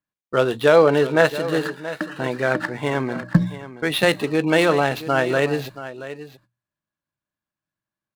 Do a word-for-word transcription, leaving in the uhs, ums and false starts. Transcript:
Brother Joe and his messages. Thank God for him, and appreciate the good meal last night, ladies.